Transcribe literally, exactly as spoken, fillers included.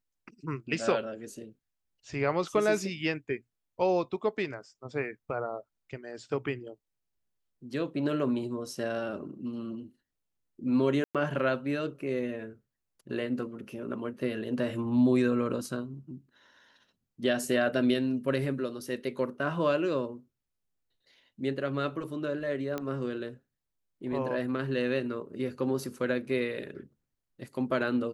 La Listo. verdad que sí. Sigamos Sí, con sí, la sí. siguiente. O, ¿tú qué opinas? No sé, para que me des tu opinión. Yo opino lo mismo, o sea, mm, morir más rápido que lento, porque una muerte lenta es muy dolorosa. Ya sea también, por ejemplo, no sé, te cortas o algo, mientras más profundo es la herida, más duele. Y mientras O, es más leve, no. Y es como si fuera que es comparando.